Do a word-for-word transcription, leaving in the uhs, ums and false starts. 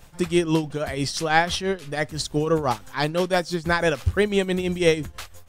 to get Luka a slasher that can score the rock. I know that's just not at a premium in the N B A,